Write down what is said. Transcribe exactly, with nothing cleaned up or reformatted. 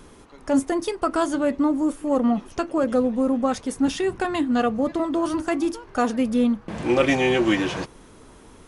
Константин показывает новую форму. В такой голубой рубашке с нашивками на работу он должен ходить каждый день. На линию не выйдешь.